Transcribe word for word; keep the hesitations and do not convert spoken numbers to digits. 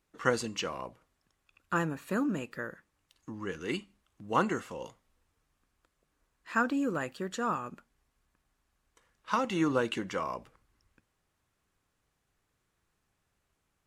Present job. I'm a filmmaker. Really? Wonderful. How do you like your job? How do you like your job?